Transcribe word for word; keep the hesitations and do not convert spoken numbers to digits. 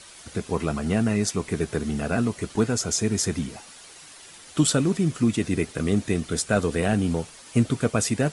por la mañana es lo que determinará lo que puedas hacer ese día. Tu salud influye directamente en tu estado de ánimo, en tu capacidad